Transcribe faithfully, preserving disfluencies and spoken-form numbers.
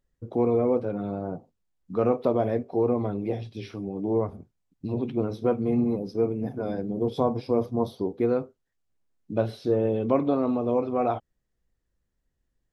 الكورة دوت أنا جربت أبقى لعيب كورة، ما نجحتش في الموضوع. ممكن تكون أسباب مني، أسباب إن إحنا الموضوع صعب شوية في مصر وكده. بس آه، برضه أنا لما دورت بقى على